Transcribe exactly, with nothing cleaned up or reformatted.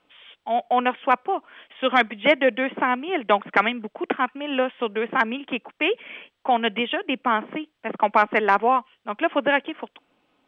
on, on ne reçoit pas sur un budget de deux cent mille. Donc, c'est quand même beaucoup, trente mille là, sur deux cent mille qui est coupé, qu'on a déjà dépensé parce qu'on pensait l'avoir. Donc là, il faut dire, OK, il faut